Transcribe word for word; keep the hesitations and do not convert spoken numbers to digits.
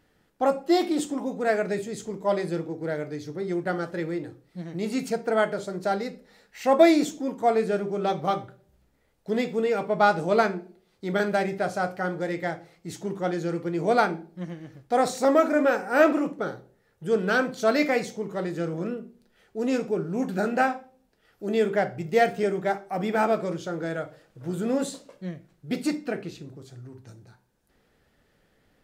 प्रत्येक स्कुलको कुरा गर्दैछु, स्कुल कलेजहरूको कुरा गर्दैछु भाइ, एउटा मात्रै होइन, निजी क्षेत्रबाट सञ्चालित सबै स्कुल कलेजहरूको लगभग कुनै कुनै अपवाद होलान्, इमानदारीता साथ काम गरेका स्कुल कलेजहरू पनि होलान्, तर समग्रमा आम रूपमा जो नाम चलेका स्कुल कलेजहरू हुन् उनीहरूको लुटधन्दा उनीहरूका विद्यार्थीहरूका अभिभावकहरूसँग गएर बुझ्नुस्, विचित्र किसिमको छ लुटधन्दा।